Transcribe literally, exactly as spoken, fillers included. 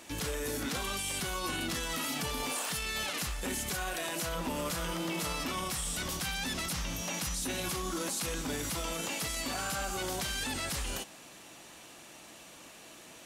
Pero soñamos estar enamorándonos. Seguro es el mejor estado.